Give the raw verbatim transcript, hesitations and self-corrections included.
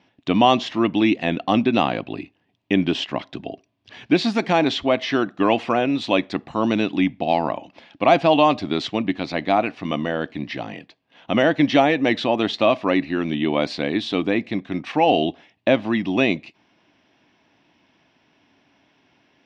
demonstrably and undeniably indestructible. This is the kind of sweatshirt girlfriends like to permanently borrow, but I've held on to this one because I got it from American Giant. American Giant makes all their stuff right here in the U S A, so they can control every link